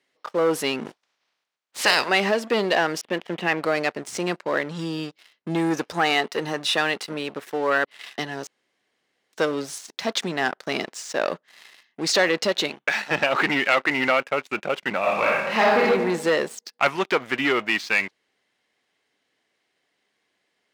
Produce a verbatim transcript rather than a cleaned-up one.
closing. So my husband um, spent some time growing up in Singapore, and he knew the plant and had shown it to me before. And I was those touch-me-not plants. So we started touching. how can you how can you not touch the touch-me-not plant? How could you resist? I've looked up video of these things.